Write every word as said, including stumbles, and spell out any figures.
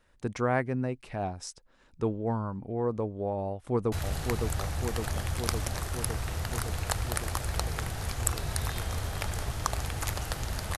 the dragon they cast, the worm o'er the wall, for the wall, for the wall, for the wall, for the wall, for the wall, for the wall.